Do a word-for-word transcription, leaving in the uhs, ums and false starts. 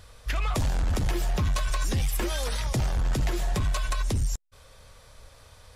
Come on. Let's go.